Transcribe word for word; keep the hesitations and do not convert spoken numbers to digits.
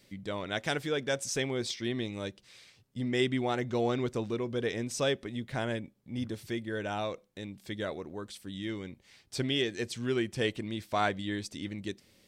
you don't. And I kind of feel like that's the same way with streaming. Like, you maybe want to go in with a little bit of insight, but you kind of need to figure it out and figure out what works for you. And to me, it, it's really taken me five years to even get